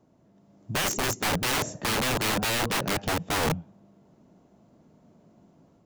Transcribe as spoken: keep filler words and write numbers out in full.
This is the best Gado-Gado that I can find.